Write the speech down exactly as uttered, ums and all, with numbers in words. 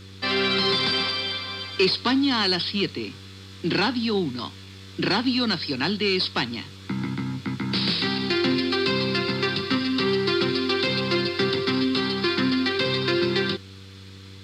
España a las siete. Radio uno. Radio Nacional de España.